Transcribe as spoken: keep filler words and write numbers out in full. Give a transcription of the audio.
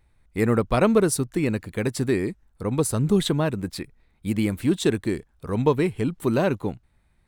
என்னோட பரம்பர சொத்து எனக்கு கிடைச்சது ரொம்ப சந்தோஷமா இருந்துச்சு, இது என் ஃப்யூச்சருக்கு ரொம்பவே ஹெல்ப்ஃபுல்லா இருக்கும்.